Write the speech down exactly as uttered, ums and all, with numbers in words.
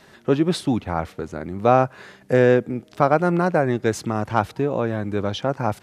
راجع به سوگ حرف بزنیم و فقط هم نه در این قسمت، هفته آینده و شاید هفته